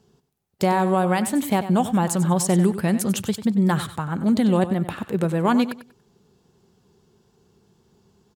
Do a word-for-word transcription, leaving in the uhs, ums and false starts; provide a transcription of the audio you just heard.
Der Roy Ranson fährt nochmal zum Haus der Lucans und spricht mit Nachbarn und den Leuten im Pub über Veronica.